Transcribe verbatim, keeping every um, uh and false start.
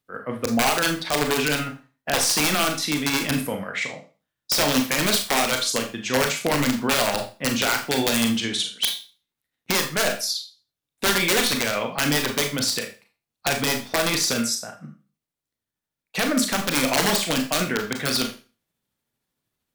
of the modern television as seen on T V infomercial, selling famous products like the George Foreman Grill and Jack LaLanne juicers. He admits, thirty years ago, I made a big mistake. I've made plenty since then. Kevin's company almost went under because of